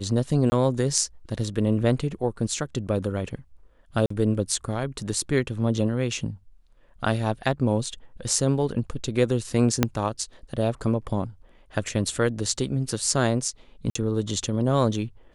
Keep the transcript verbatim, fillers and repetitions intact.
is nothing in all this that has been invented or constructed by the writer. I have been but scribe to the spirit of my generation. I have at most assembled and put together things and thoughts that I have come upon, have transferred the statements of science into religious terminology,